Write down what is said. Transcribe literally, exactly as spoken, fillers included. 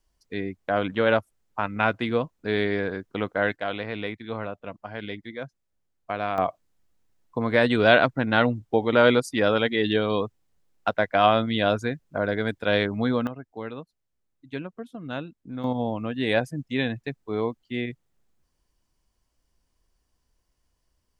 eh, cable- yo era fanático de colocar cables eléctricos, ¿verdad? Trampas eléctricas para como que ayudar a frenar un poco la velocidad a la que ellos atacaban mi base. La verdad que me trae muy buenos recuerdos. Yo en lo personal no, no llegué a sentir en este juego que